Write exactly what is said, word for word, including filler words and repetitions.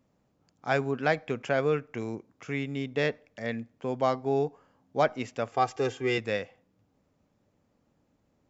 I would like to travel to Trinidad and Tobago what is the fastest way there